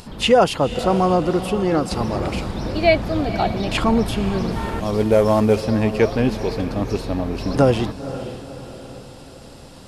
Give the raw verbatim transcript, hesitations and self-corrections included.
Չի աշխատում, սահմանադրություն իրանց համար աշխատում։ Իրենց ում նկատի եք։ Իշխանությունները։ Ավելի լավ Անդերսենի հեքիաթներից խոսենք, քան Քրիստիան Անդերսենի։ Դաժի